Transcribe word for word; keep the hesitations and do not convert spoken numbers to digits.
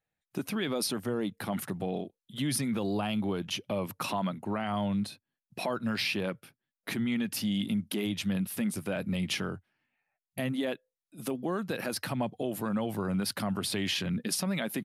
The three of us are very comfortable using the language of common ground, partnership, community engagement, things of that nature. And yet the word that has come up over and over in this conversation is something I think